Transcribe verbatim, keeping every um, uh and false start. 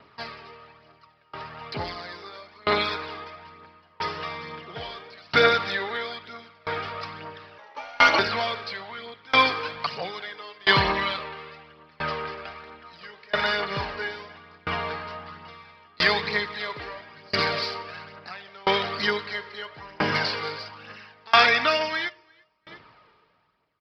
You keep your promises. I know you.